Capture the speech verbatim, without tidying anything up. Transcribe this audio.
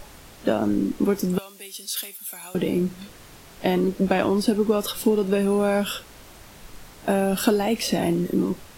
dan wordt het wel een beetje een scheve verhouding. En bij ons heb ik wel het gevoel dat we heel erg uh, gelijk zijn.